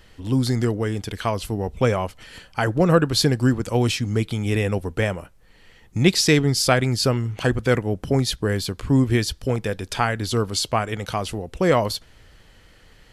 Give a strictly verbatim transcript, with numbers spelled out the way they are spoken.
losing their way into the college football playoff, I one hundred percent agree with O S U making it in over Bama. Nick Saban citing some hypothetical point spreads to prove his point that the Tide deserve a spot in the college football playoffs.